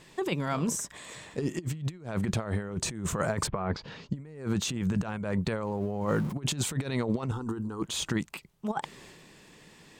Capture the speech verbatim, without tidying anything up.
living rooms. If you do have Guitar Hero two for Xbox, you may have achieved the Dimebag Darrell Award, which is for getting a one hundred note streak. What?